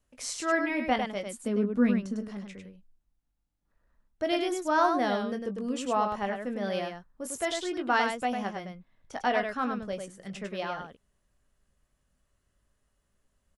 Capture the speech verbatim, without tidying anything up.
extraordinary benefits they would bring to the country. But it is well known that the bourgeois paterfamilias was specially devised by heaven to utter commonplaces and triviality.